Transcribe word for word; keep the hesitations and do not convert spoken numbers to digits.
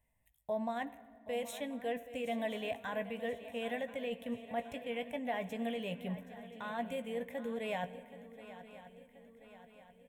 Oman, Persian Gulf തീരങ്ങളിലെ അറബികൾ കേരളത്തിലേക്കും മറ്റ് കിഴക്കൻ രാജ്യങ്ങളിലേക്കും ആദ്യ ദീർഘദൂര യാത്ര